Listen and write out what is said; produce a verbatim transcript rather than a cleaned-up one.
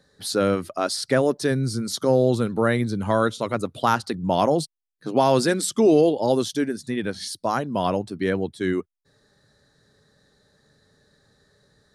of uh, skeletons and skulls and brains and hearts, all kinds of plastic models. Because while I was in school, all the students needed a spine model to be able to